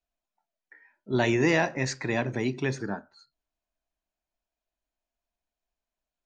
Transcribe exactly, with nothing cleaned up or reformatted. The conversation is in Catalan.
La idea és crear vehicles grans.